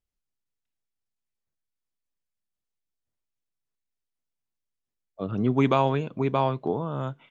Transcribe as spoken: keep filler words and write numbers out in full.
Ờ, hình như Weibo ấy, Weibo của, ơ